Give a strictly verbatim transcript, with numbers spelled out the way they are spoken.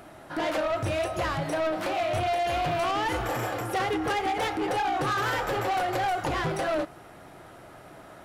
करोगे क्या लोगे, और सर पर रख दो हाथ, बोलो क्या लोगे।